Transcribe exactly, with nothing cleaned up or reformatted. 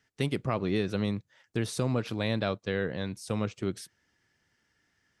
think it probably is. I mean, there's so much land out there and so much to explore.